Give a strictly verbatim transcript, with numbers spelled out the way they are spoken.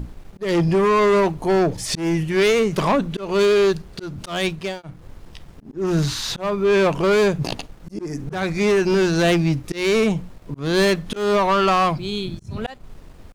des nouveaux locaux situés trente rue de Tréquin. Nous sommes heureux d'accueillir nos invités. Vous êtes toujours là? Oui, ils sont là.